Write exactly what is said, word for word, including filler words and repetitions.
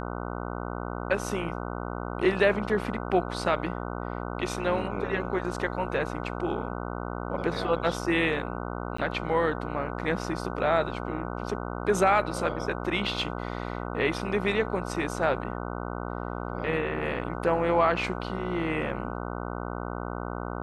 assim, ele deve interferir pouco, sabe? Porque senão não teria coisas que acontecem, tipo, uma pessoa nascer natimorto, uma criança ser estuprada, tipo, isso é pesado, sabe? Isso é triste. É, isso não deveria acontecer, sabe? É, então eu acho que